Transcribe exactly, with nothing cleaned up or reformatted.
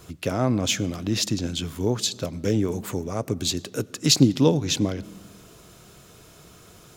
nationalistisch enzovoort, dan ben je ook voor wapenbezit. Het is niet logisch, maar